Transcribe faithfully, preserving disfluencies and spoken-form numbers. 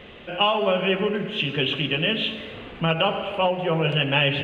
Oude revolutiegeschiedenis, maar dat valt jongens en meisjes